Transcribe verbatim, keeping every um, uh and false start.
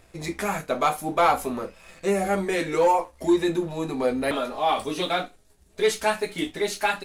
de carta, bafo-bafo, mano. Era a melhor coisa do mundo, mano. Mano, ó, vou jogar três cartas aqui, três cartas